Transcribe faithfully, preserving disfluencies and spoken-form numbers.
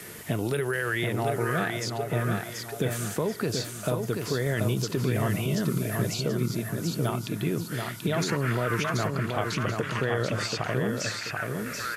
and literary and, and all the rest. And, and the and focus the of the prayer of needs the to be on Him, and it's so easy not to do. He also in letters to Malcolm talks about the prayer of silence.